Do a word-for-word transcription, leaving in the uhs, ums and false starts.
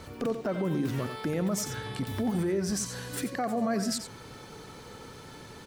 protagonismo a temas que, por vezes, ficavam mais